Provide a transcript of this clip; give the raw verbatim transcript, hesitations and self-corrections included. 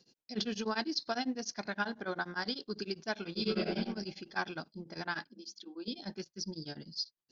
Els usuaris poden descarregar el programari, utilitzar-lo lliurement i modificar-lo, integrar i distribuir aquestes millores.